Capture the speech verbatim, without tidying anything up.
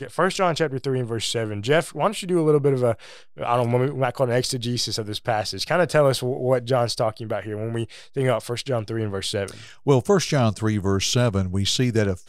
First John chapter three and verse seven. Jeff, why don't you do a little bit of a, I don't know, we might call it an exegesis of this passage. Kind of tell us what John's talking about here when we think about First John three and verse seven. Well, First John three verse seven, we see that if